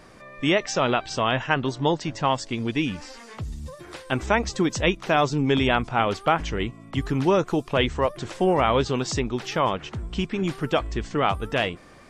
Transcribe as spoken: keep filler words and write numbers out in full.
The Xilapsire handles multitasking with ease. And thanks to its eight thousand milliamp hour battery, you can work or play for up to four hours on a single charge, keeping you productive throughout the day.